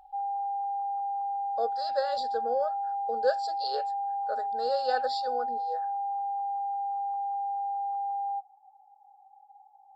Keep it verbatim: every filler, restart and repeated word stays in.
Op dy woansdeitemoarn ûntdutst ik iet dat ik nea earder sjoen hie.